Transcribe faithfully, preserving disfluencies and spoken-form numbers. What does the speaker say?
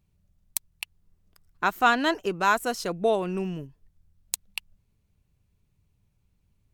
Afanan ebaasa hyɛ bɔɔl no mu.